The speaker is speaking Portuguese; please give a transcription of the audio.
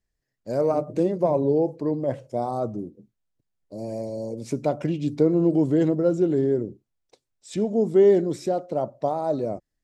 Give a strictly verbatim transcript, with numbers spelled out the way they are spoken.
ela tem valor para o mercado. É, Você está acreditando no governo brasileiro. Se o governo se atrapalha,